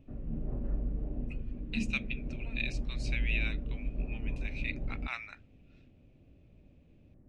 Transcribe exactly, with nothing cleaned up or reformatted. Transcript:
Esta pintura es concebida como un homenaje a Ana.